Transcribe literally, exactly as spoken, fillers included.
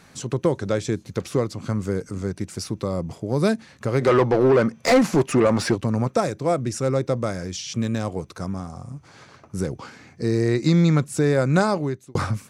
שאותו, כדאי שתתאפסו על עצמכם ו- ותתפסו את הבחור הזה. כרגע לא ברור להם איפה צולם הסרטון ומתי. את רואה, בישראל לא הייתה בעיה, יש שני נערות, כמה... זהו. אם יימצא הנער, הוא יצורף